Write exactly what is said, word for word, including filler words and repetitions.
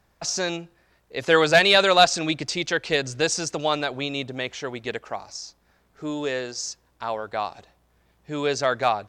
lesson, if there was any other lesson we could teach our kids, this is the one that we need to make sure we get across. Who is our God? Who is our God?